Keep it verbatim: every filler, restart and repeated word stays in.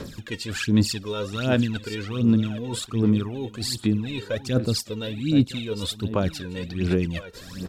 выкатившимися глазами, напряженными мускулами рук и спины хотят остановить ее наступательное движение.